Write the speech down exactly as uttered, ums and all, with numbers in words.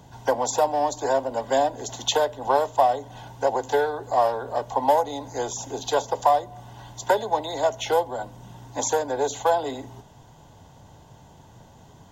that when someone wants to have an event is to check and verify that what they are, are promoting is, is justified, especially when you have children, and saying that it's friendly.